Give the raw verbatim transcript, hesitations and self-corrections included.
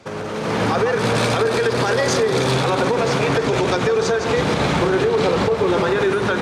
A ver, a ver qué les parece. A lo mejor la siguiente convocatoria, ¿sabes qué? Nos reunimos a las cuatro de la mañana y no entran